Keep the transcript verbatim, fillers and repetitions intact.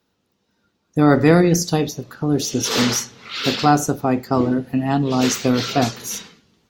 There are various types of color systems that classify color and analyze their effects.